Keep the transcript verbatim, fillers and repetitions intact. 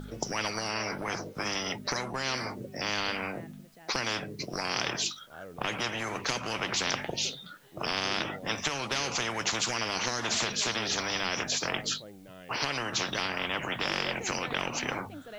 went along with the program and printed lies. I'll give you a couple of examples. Uh, in Philadelphia, which was one of the hardest hit cities in the United States, hundreds are dying every day in Philadelphia.